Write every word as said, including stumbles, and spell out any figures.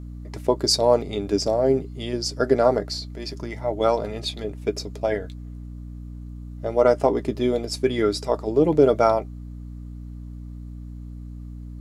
to focus on in design is ergonomics, basically how well an instrument fits a player. And what I thought we could do in this video is talk a little bit about